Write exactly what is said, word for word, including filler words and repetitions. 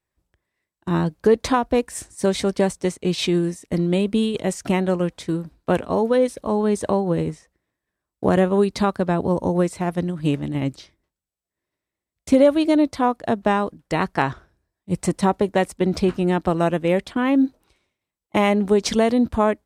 Uh, good topics, social justice issues, and maybe a scandal or two. But always, always, always, whatever we talk about will always have a New Haven edge. Today we're going to talk about DACA. It's a topic that's been taking up a lot of airtime and which led in part